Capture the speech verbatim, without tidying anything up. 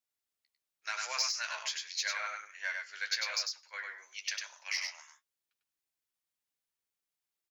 Na własne oczy widziałem, jak wyleciała z pokoju niczym oparzona.